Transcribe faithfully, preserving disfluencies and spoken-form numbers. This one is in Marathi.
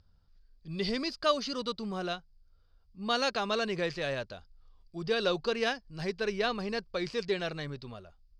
नेहमीच का उशीर होतो तुम्हाला? मला कामाला निघायचे आहे आता! उद्या लवकर या नाहीतर या महिन्यात पैसेच देणार नाही मी तुम्हाला.